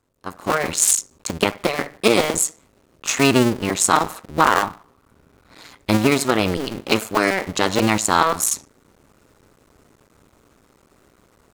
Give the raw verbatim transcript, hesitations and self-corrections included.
of course, to get there is treating yourself well. And here's what I mean. If we're judging ourselves